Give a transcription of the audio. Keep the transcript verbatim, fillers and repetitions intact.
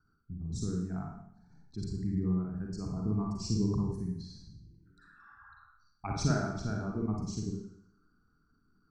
You know, so yeah, just to give you a heads up, I don't know how to sugarcoat things. I try, I try, I don't know how to sugarcoat.